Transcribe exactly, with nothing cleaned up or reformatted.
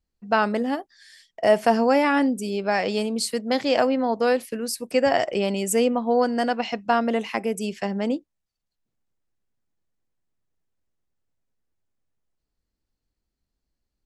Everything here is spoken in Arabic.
بعملها. آه، فهواية عندي بقى، يعني مش في دماغي قوي موضوع الفلوس وكده، يعني زي ما هو ان انا بحب اعمل الحاجة دي، فاهماني؟